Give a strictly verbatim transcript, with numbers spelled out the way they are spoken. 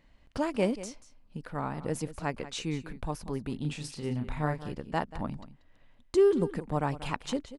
"Claggett," he cried, as if Claggett Chew could possibly be interested in a parakeet at that point, "do look at what I captured.